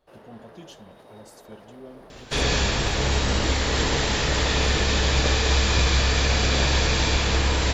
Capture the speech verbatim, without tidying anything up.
Pompatycznie, ale stwierdziłem, że...